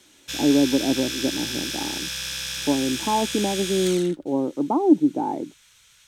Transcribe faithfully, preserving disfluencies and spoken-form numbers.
I read whatever I could get my hands on. Foreign policy magazines or herbology guides.